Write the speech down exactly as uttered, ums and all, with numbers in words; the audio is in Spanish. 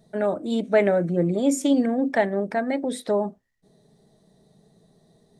No, y bueno, el violín sí, nunca, nunca me gustó.